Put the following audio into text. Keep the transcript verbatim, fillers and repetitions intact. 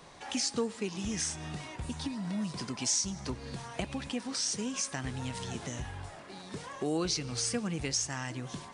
que estou feliz e que muito do que sinto é porque você está na minha vida. Hoje, no seu aniversário,